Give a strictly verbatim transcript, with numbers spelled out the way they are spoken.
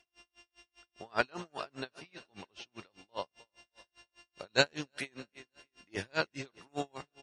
واعلموا أن فيكم رسول الله، فلا يمكن لهذه الروح